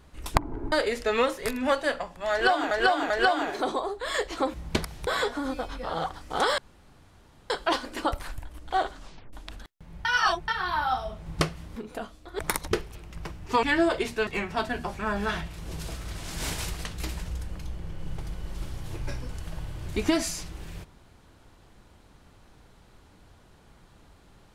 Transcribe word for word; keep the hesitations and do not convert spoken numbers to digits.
It's the most important of my life. My life, my life. Ow! Ow! Volcano is the important of my life. Because